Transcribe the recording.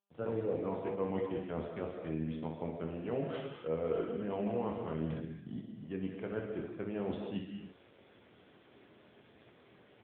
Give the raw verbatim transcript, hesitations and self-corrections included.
Non, c'est pas moi qui ai fait un scar, c'est huit cent trente-cinq millions. Euh, néanmoins, enfin, il, il, Yannick Canal fait très bien aussi